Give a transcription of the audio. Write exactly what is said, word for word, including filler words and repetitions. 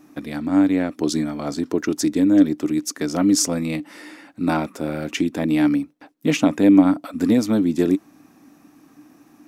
Rádia Mária pozýva vás vypočuť si denné liturgické zamyslenie nad čítaniami. Dnešná téma: dnes sme videli